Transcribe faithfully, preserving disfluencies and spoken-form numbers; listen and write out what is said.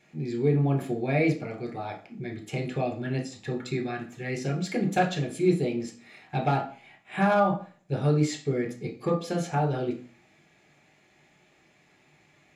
These weird and wonderful ways, but I've got like maybe ten, twelve minutes to talk to you about it today. So I'm just going to touch on a few things about how the Holy Spirit equips us, how the Holy